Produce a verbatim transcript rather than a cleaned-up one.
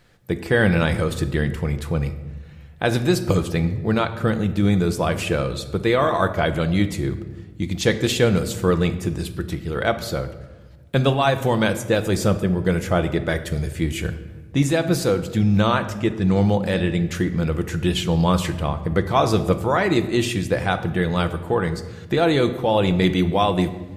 that Karen and I hosted during twenty twenty. As of this posting, we're not currently doing those live shows, but they are archived on YouTube. You can check the show notes for a link to this particular episode. And the live format's definitely something we're going to try to get back to in the future. These episodes do not get the normal editing treatment of a traditional Monster Talk, and because of the variety of issues that happen during live recordings, the audio quality may be wildly